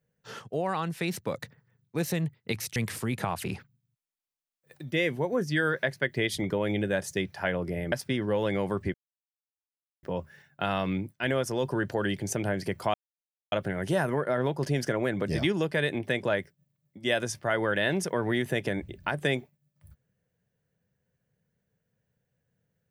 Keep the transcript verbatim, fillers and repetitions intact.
Or on Facebook. Listen, drink free coffee. Dave, what was your expectation going into that state title game? S B rolling over people. Um, I know as a local reporter, you can sometimes get caught up and you're like, yeah, our local team's going to win. But yeah. Did you look at it and think like, yeah, this is probably where it ends? Or were you thinking, I think